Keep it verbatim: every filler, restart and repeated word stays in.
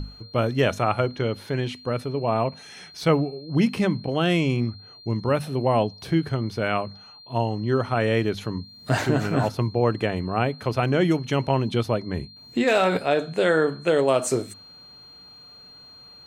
But yes, I hope to finish Breath of the Wild. So we can blame when Breath of the Wild two comes out on your hiatus from doing an awesome board game, right? Because I know you'll jump on it just like me. Yeah, I, I, there, there are lots of